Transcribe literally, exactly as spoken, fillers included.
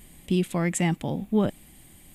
be, for example, wood.